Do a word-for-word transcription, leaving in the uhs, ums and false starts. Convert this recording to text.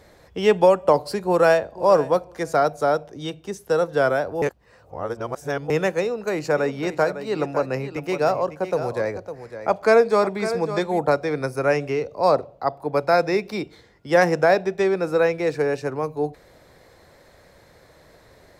ये बहुत टॉक्सिक हो रहा है और वक्त के साथ साथ ये किस तरफ जा रहा है वो कहीं ना कहीं उनका इशारा ये था कि ये लंबा नहीं टिकेगा और खत्म हो जाएगा। अब करण जौहर भी इस मुद्दे को उठाते हुए नजर आएंगे और आपको बता दें कि यहाँ हिदायत देते हुए नजर आएंगे ऐश्वर्या शर्मा को